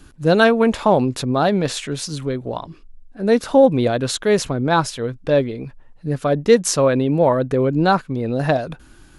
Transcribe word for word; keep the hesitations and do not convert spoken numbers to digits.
Then I went home to my mistress's wigwam, and they told me I disgraced my master with begging, and if I did so any more they would knock me in the head.